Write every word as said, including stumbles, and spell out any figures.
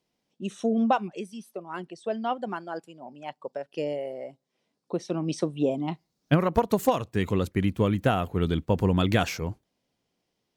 I Fumba, m esistono anche su al nord, ma hanno altri nomi, ecco perché questo non mi sovviene. È un rapporto forte con la spiritualità, quello del popolo malgascio?